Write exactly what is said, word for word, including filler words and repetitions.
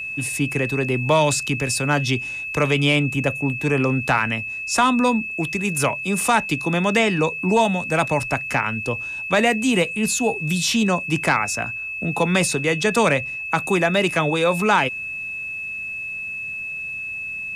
elfi, creature dei boschi, personaggi provenienti da culture lontane. Sandblom utilizzò infatti come modello l'uomo della porta accanto, vale a dire il suo vicino di casa, un commesso viaggiatore a cui l'American Way of Life